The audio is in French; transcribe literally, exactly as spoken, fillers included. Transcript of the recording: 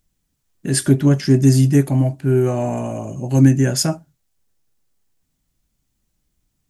Est-ce que toi, tu as des idées comment on peut euh, remédier à ça?